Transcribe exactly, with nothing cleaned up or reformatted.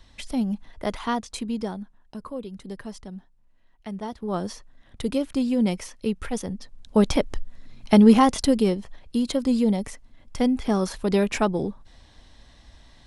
thing that had to be done according to the custom, and that was to give the eunuchs a present or tip, and we had to give each of the eunuchs ten taels for their trouble.